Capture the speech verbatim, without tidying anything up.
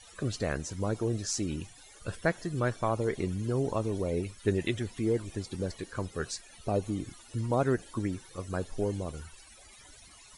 circumstance of my going to sea affected my father in no other way than it interfered with his domestic comforts by the immoderate grief of my poor mother.